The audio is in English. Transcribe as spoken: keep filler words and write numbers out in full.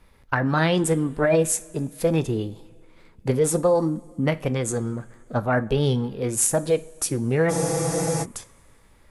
Our minds embrace infinity. The visible mechanism of our being is subject to mirror.